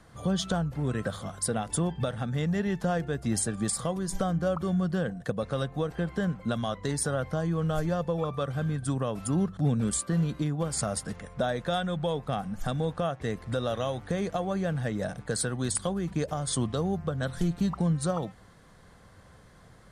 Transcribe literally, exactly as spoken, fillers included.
خۆشتان بورێک دەخوات سناتۆ بەرهەمهێنەری تایبەتی سرویس خەوی ستاندارد و مدرن کە بە کەڵک وەرگرتن لە مادەی سەرەتایی و نایابەوە بەرهەمی جوورا و جوور بۆ نووستنی ئێوە ساز دەکرد. دایکان و باوکان هەموو کاتێک دڵە ڕاوکەی ئەوەیان هەیە کە سرویس خەوێکی ئاسوودە و بە نرخێکی گونجاو